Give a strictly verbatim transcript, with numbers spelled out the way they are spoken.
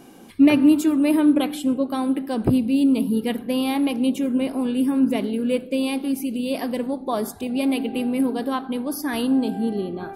Magnitude में हम direction को काउंट कभी भी नहीं करते हैं, मैग्नीट्यूड में ओनली हम वैल्यू लेते हैं, तो इसीलिए अगर वो पॉजिटिव या नेगेटिव में होगा तो आपने वो साइन नहीं लेना।